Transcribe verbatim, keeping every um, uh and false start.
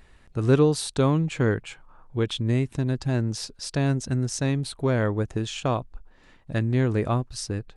The little stone church which Nathan attends stands in the same square with his shop, and nearly opposite,